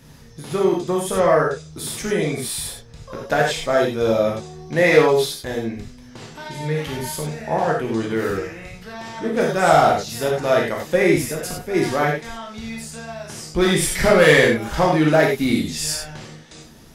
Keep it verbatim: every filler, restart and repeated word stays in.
Those, those are strings attached by the nails, and he's making some art over there. Look at that. Is that like a face? That's a face, right? Please come in. How do you like these?